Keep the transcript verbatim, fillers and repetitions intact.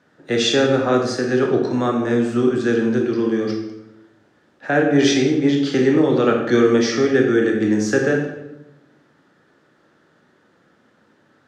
Eşya ve hadiseleri okuma mevzu üzerinde duruluyor. Her bir şeyi bir kelime olarak görme şöyle böyle bilinse de